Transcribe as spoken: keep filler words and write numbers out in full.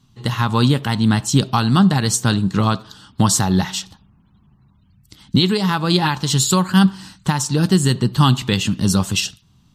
هوایی قدیمتی آلمان در استالینگراد مسلح شدند. نیروی هوایی ارتش سرخ هم تسلیحات ضد تانک بهشون اضافه شد.